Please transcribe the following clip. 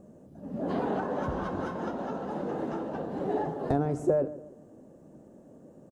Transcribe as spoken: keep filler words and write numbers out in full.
And I said,